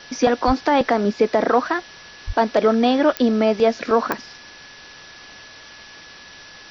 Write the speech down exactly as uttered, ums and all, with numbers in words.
oficial consta de camiseta roja, pantalón negro y medias rojas.